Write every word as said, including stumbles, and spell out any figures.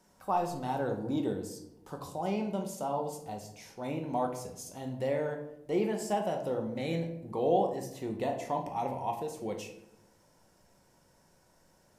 Black Lives Matter leaders proclaim themselves as trained Marxists, and they're, they even said that their main goal is to get Trump out of office, which